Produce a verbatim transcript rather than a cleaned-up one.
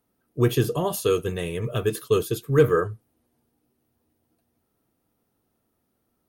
which is also the name of its closest river.